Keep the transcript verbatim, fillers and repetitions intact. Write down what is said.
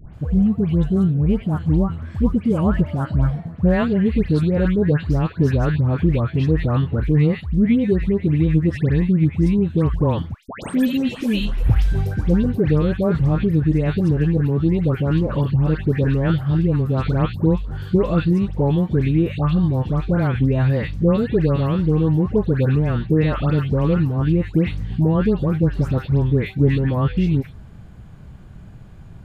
अपने को जैसे मेरे साथ हुआ वो किसी और के साथ ना हो। ख्याल रहे कि सऊदी अरब में दस लाख से ज्यादा भारतीय बाशिंदे काम करते हैं। वीडियो देखने के लिए विजिट करें BBC news dot com. London के दौरे पर भारतीय वज़ीर-ए-आज़म नरेंद्र मोदी ने बरतानिया और भारत के दरमियान हालिया मुज़ाकरात को दो अज़ीम कौमों के लिए अहम मौका करार दिया है। दौरे के दौरान दोनों मुल्कों के दरमियान तेरह अरब डॉलर मालियत के मुआवजे पर दस्तखत होंगे, जिनमें माशी